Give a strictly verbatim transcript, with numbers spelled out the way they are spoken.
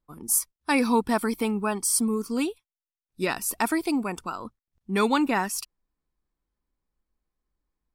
I hope everything went smoothly? Yes, everything went well. No one guessed.